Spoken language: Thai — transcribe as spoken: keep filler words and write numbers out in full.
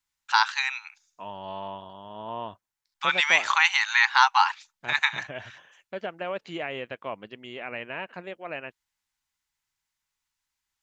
ขาขึ้นอ๋อตอนนี้ไม่ค่อยเห็นเลยห้าบาทก็จำได้ว่า ที ไอ แต่ก่อนมันจะมีอะไรนะเขาเรียกว่าอะไรนะ